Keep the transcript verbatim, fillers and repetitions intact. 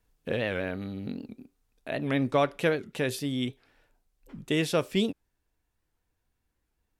Øh, at man godt kan, kan sige, det er så fint.